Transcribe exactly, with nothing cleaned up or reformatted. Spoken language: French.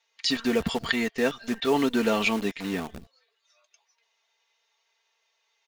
L'actif de la propriétaire détourne de l'argent des clients.